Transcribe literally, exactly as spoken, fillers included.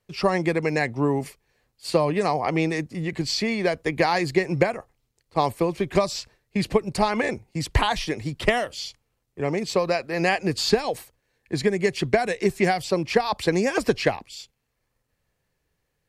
to try and get him in that groove. So, you know, I mean, it, you could see that the guy's getting better, Tom Phillips, because he's putting time in. He's passionate. He cares. You know what I mean? So that, and that in itself is going to get you better if you have some chops, and he has the chops.